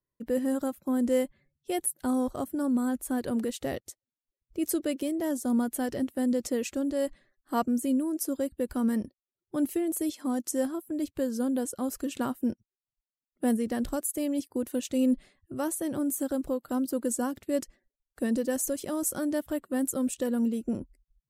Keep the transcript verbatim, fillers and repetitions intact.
liebe Hörerfreunde, jetzt auch auf Normalzeit umgestellt. Die zu Beginn der Sommerzeit entwendete Stunde haben Sie nun zurückbekommen und fühlen sich heute hoffentlich besonders ausgeschlafen. Wenn Sie dann trotzdem nicht gut verstehen, was in unserem Programm so gesagt wird, könnte das durchaus an der Frequenzumstellung liegen.